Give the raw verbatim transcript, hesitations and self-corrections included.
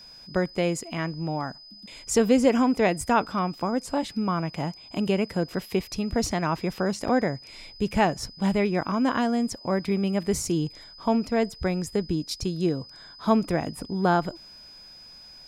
birthdays, and more. So visit homethreads.com forward slash Monica and get a code for fifteen percent off your first order. Because whether you're on the islands or dreaming of the sea, Home Threads brings the beach to you. Home Threads, love.